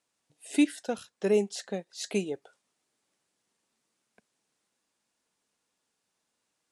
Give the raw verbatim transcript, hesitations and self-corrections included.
fyftich drinske skiep.